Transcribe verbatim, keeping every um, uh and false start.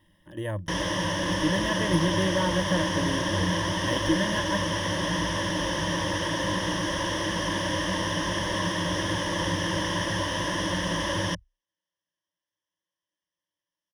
Mariambo. Ikimenya ndĩrĩ hĩndĩ ĩgathakara kũrĩ igũrũ, na ikimenya atĩ